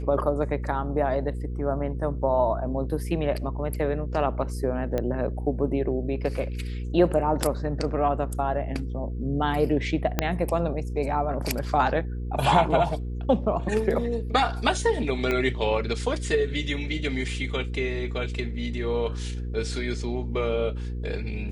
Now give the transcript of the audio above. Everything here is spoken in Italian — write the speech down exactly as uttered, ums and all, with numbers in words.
qualcosa che cambia ed effettivamente è un po' è molto simile. Ma come ti è venuta la passione del cubo di Rubik, che io peraltro ho sempre provato a fare e non sono mai riuscita, neanche quando mi spiegavano come fare a farlo. Proprio. Ma, ma sai che non me lo ricordo, forse vidi un video, mi uscì qualche, qualche video eh, su YouTube eh,